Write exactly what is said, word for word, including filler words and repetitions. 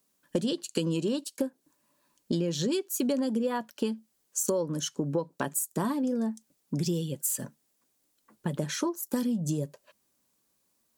Редька не редька, лежит себе на грядке, солнышку бок подставила, греется. Подошел старый дед.